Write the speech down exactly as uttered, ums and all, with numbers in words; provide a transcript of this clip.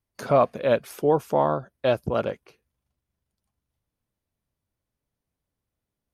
Cup at Forfar Athletic.